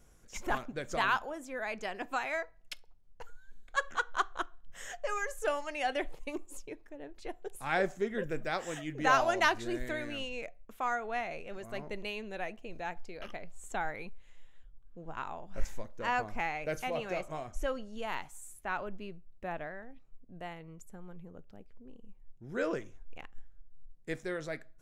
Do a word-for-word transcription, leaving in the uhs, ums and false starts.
That, that's that was your identifier? There were so many other things you could have chosen. I figured that that one you'd be That all, one actually damn. threw me far away. It was wow. like the name that I came back to. Okay, sorry. Wow. That's fucked up. Okay. Huh? That's Anyways, fucked up, huh? So yes, that would be better than someone who looked like me. Really? Yeah. If there was like